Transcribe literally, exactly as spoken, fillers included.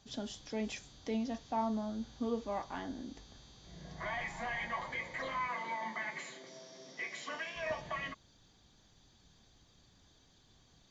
some strange things I found on Hullivar Island. Wij zijn nog niet klaar, Lombax. Ik zweer op mijn...